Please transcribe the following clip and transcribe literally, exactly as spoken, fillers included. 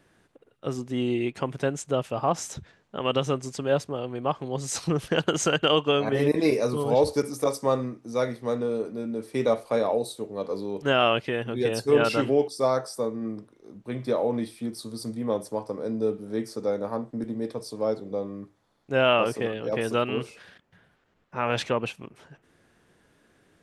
also die Kompetenzen dafür hast, aber das dann so zum ersten Mal irgendwie machen musst, wäre das halt auch Ja, nee, irgendwie nee, nee. Also so. vorausgesetzt ist, dass man, sage ich mal, eine, eine, eine fehlerfreie Ausführung hat. Also Ja, okay, wenn du okay. jetzt Ja, dann. Hirnchirurg sagst, dann bringt dir auch nicht viel zu wissen, wie man es macht. Am Ende bewegst du deine Hand einen Millimeter zu weit und dann Ja, hast du okay, dann okay, dann. Ärztefusch. Aber ich glaube, ich